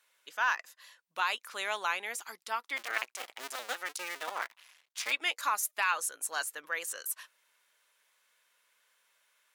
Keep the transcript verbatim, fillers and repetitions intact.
Five. Bite Clear aligners are doctor-directed and delivered to your door. Treatment costs thousands less than braces.